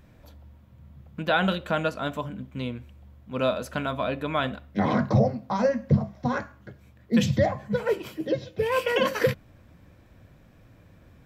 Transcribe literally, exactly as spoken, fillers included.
Und der andere kann das einfach entnehmen. Oder es kann einfach allgemein. Ja, komm, alter Fuck! Ich sterbe gleich! Ich sterbe!